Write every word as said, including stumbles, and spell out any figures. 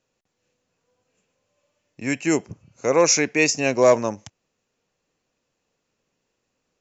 youtube хорошие песни о главном